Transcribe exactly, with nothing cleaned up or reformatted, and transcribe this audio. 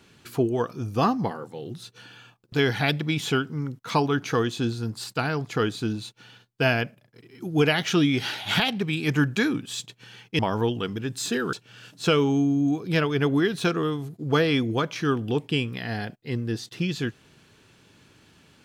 For the Marvels, there had to be certain color choices and style choices that would actually had to be introduced in Marvel Limited Series. So, you know, in a weird sort of way, what you're looking at in this teaser